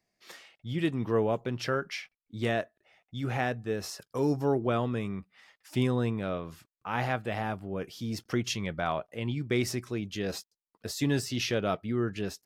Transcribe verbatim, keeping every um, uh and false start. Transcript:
You didn't grow up in church, yet you had this overwhelming feeling of, I have to have what he's preaching about. And you basically just, as soon as he shut up, you were just